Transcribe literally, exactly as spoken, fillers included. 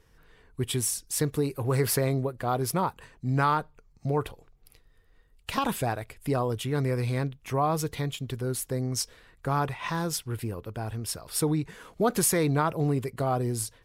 which is simply a way of saying what God is not, not mortal. Cataphatic theology, on the other hand, draws attention to those things God has revealed about himself. So we want to say not only that God is